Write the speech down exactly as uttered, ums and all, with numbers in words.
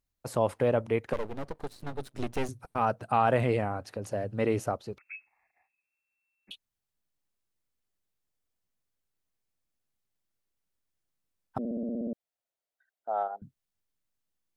Software update करोगे ना तो कुछ ना कुछ ग्लिचेस आ, आ रहे हैं आजकल शायद मेरे हिसाब से तो। हाँ